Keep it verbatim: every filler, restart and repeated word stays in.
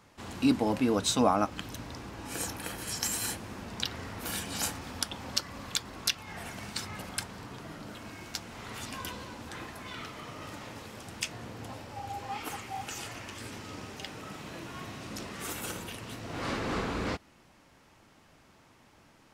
一波比我吃完了。